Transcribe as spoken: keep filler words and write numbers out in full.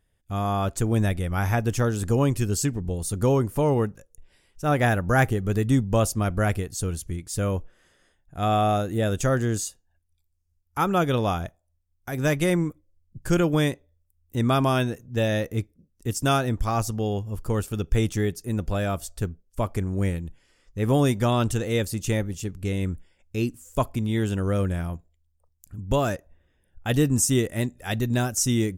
uh, to win that game. I had the Chargers going to the Super Bowl. So going forward, it's not like I had a bracket, but they do bust my bracket, so to speak. So, uh, yeah, the Chargers, I'm not going to lie. I, that game could have went, in my mind, that it it's not impossible, of course, for the Patriots in the playoffs to fucking win. They've only gone to the A F C Championship game eight fucking years in a row now. But I didn't see it, and I did not see it